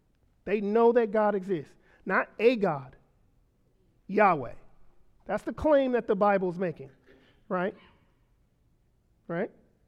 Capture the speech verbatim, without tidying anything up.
They know that God exists. Not a God. Yahweh. That's the claim that the Bible's making. Right? Right?